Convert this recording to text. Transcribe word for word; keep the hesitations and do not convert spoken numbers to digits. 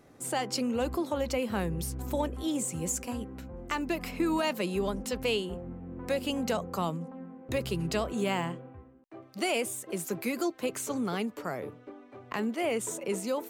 searching local holiday homes for an easy escape. And book whoever you want to be. Booking dot com. Booking dot yeah. This is the Google Pixel nine Pro. And this is your